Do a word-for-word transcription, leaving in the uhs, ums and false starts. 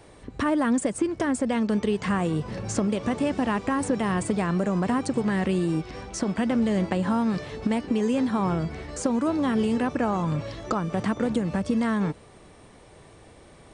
ภายหลังเสร็จสิ้นการแสดงดนตรีไทยสมเด็จพระเทพรัตนราชสุดาสยามบรมราชกุมารีทรงพระดำเนินไปห้องแมคมิลเลียนฮอลล์ทรงร่วมงานเลี้ยงรับรองก่อนประทับรถยนต์พระที่นั่ง